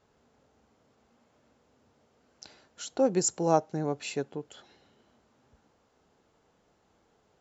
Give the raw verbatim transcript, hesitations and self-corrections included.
что бесплатный вообще тут